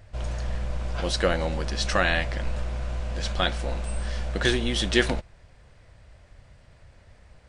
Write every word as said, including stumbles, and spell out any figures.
what's going on with this track and this platform, because it used a different